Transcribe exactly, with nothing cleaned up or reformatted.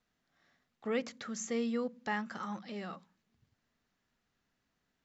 Great to see you back on air.